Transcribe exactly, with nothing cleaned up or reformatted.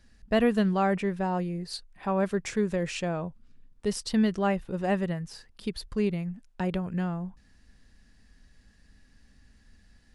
Better than larger values, however true their show. This timid life of evidence keeps pleading, I don't know.